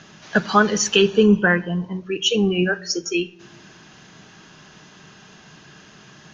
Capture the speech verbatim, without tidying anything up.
Upon escaping Bergen and reaching New York City.